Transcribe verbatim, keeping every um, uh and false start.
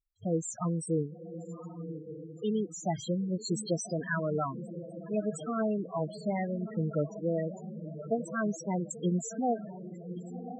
face on Zoom. In each session, which is just an hour long, we have a time of sharing from God's Word, then time spent in small